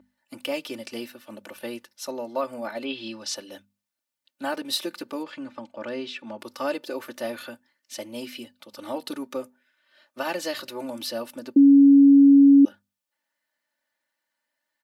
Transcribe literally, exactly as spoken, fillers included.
Een kijkje in het leven van de profeet sallallahu alayhi wasallam. Na de mislukte pogingen van Quraysh om Abu Talib te overtuigen zijn neefje tot een halt te roepen, waren zij gedwongen om zelf met de